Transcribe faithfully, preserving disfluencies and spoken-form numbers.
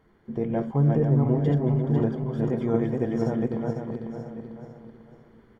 de la fuente de muchas pinturas posteriores del santo.